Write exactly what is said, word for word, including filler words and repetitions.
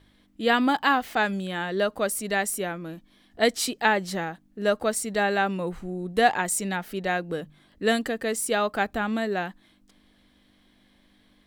Yame afamia le kɔsiɖa sia me. Etsi adza le kɔsiɖa la me ʋuu de asi na afi ɖa gbe. Le ŋkeke siawo katã me la,